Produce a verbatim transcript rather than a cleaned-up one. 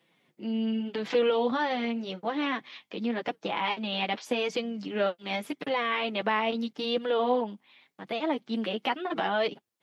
Ừm, được phiêu lưu hết nhiều quá ha, kiểu như là cáp trại nè, đạp xe xuyên rừng nè, zipline nè, bay như chim luôn, mà té là chim gãy cánh đó bà ơi.